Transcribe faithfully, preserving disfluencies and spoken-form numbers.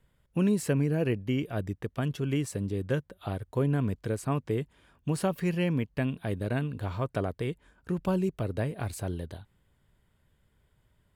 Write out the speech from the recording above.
ᱩᱱᱤ ᱥᱚᱢᱤᱨᱟ ᱨᱮᱰᱰᱤ, ᱟᱫᱤᱛᱛᱚ ᱯᱟᱧᱪᱳᱞᱤ, ᱥᱚᱧᱡᱚᱭ ᱫᱚᱛᱛᱚ ᱟᱨ ᱠᱳᱭᱮᱱᱟ ᱢᱤᱛᱨᱚ ᱥᱟᱣᱛᱮ ᱢᱩᱥᱟᱯᱷᱤᱨ ᱨᱮ ᱢᱤᱫᱴᱟᱝ ᱟᱹᱭᱫᱟᱹᱨᱟᱱ ᱜᱟᱦᱟᱣ ᱛᱟᱞᱟᱛᱮ ᱨᱩᱯᱟᱹᱞᱤ ᱯᱚᱨᱫᱟᱭ ᱟᱨᱥᱟᱞ ᱞᱮᱫᱟ ᱾